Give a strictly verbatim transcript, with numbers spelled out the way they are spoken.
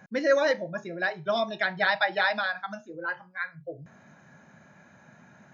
ไม่ใช่ว่าให้ผมมาเสียเวลาอีกรอบในการย้ายไปย้ายมานะครับมันเสียเวลาทำงานของผม